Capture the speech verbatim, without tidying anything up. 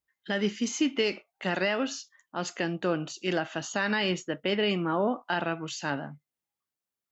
L'edifici té carreus als cantons i la façana és de pedra i maó arrebossada.